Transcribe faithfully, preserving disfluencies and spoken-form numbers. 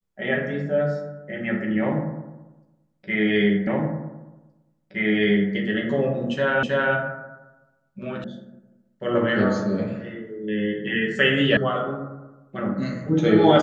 Hay artistas, en mi opinión, que no, que, que tienen como mucha, mucha, muchos, por lo Sí, menos sí. eh, eh, Feid Diaz, su álbum, bueno, Mm, último ha sí.